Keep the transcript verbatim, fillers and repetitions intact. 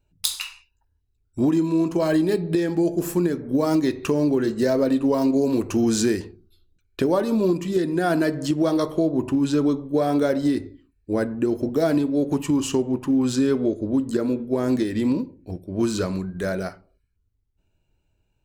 Buli muntu alina eddembe okufuna eggwanga ettongole gy'abalirwa ng'omutuuze. Tewali muntu yenna anaggyibwangako obutuuze bw'eggwanga lye wadde okugaanibwa okukyusa obutuuze bwe okubuggya mu ggwanga erimu okubuzza mu ddala.